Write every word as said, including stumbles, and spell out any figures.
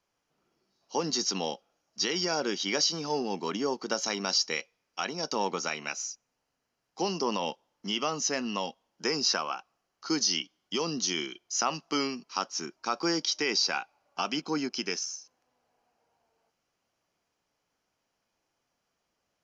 本日も ジェイアール 東日本をご利用くださいましてありがとうございます。今度のにばん線の電車はくじよんじゅうさんぷん発各駅停車我孫子行きです。